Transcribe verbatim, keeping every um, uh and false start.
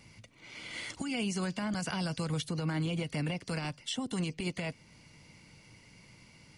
Hulyai Zoltán, az Állatorvostudományi Egyetem rektorát, Sótonyi Péter